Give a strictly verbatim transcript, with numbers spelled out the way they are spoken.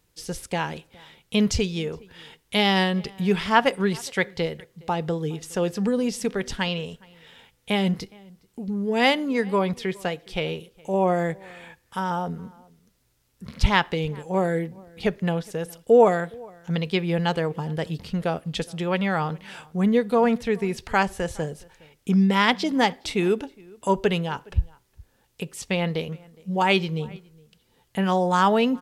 the sky into you. And you have it restricted by belief. So it's really super tiny. And when you're going through Psych K or um, tapping or hypnosis, or I'm going to give you another one that you can go just do on your own. When you're going through these processes, imagine that tube opening up, expanding, widening, and allowing